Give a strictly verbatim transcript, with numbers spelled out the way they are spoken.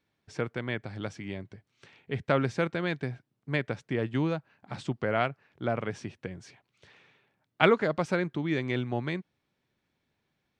Establecerte metas es la siguiente. Establecerte metas, metas te ayuda a superar la resistencia. Algo que va a pasar en tu vida en el momento